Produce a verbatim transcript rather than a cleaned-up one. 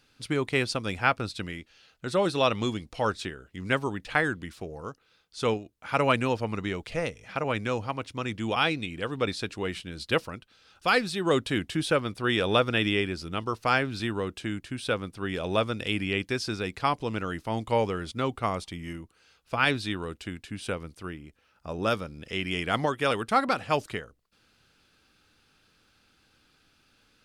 Let's be okay if something happens to me. There's always a lot of moving parts here. You've never retired before. So how do I know if I'm going to be okay? How do I know how much money do I need? Everybody's situation is different. five oh two, two seven three, one one eight eight is the number. five oh two, two seven three, one one eight eight. This is a complimentary phone call. There is no cost to you. five oh two, two seven three, one one eight eight. I'm Mark Elliott. We're talking about healthcare.